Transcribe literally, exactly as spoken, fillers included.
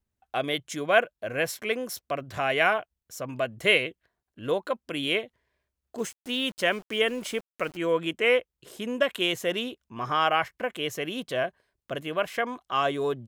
अमेच्युवर् रेस्लिङ्ग् स्पर्धाया सम्बद्धे लोकप्रिये कुश्तीचैम्पियन्शिप्प्रतियोगिते हिन्दकेसरी महाराष्ट्रकेसरी च प्रतिवर्षम् आयोज्यन्ते।